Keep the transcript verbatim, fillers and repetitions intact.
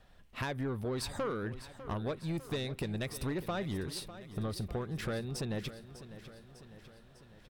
Have your voice heard on what you think in the next three to five years, the most important trends in education.